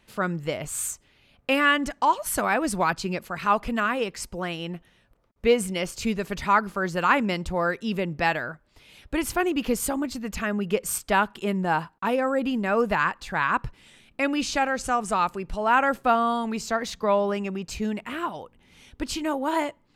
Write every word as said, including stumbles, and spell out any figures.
from this. And also I was watching it for how can I explain business to the photographers that I mentor even better. But it's funny because so much of the time we get stuck in the I already know that trap and we shut ourselves off. We pull out our phone, we start scrolling and we tune out. But you know what?